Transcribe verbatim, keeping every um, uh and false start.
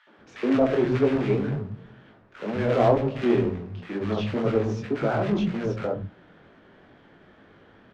sem dar prejuízo a ninguém, né? Então era algo que, que eu tinha uma dificuldade, né, cara?